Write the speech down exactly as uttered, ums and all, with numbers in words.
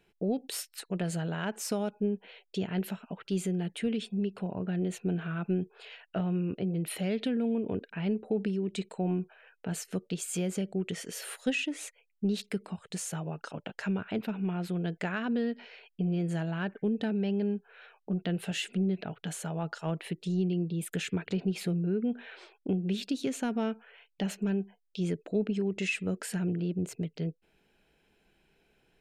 Obst- oder Salatsorten, die einfach auch diese natürlichen Mikroorganismen haben, ähm, in den Feldlungen. Und ein Probiotikum, was wirklich sehr, sehr gut ist, ist frisches, nicht gekochtes Sauerkraut. Da kann man einfach mal so eine Gabel in den Salat untermengen und dann verschwindet auch das Sauerkraut für diejenigen, die es geschmacklich nicht so mögen. Und wichtig ist aber, dass man diese probiotisch wirksamen Lebensmittel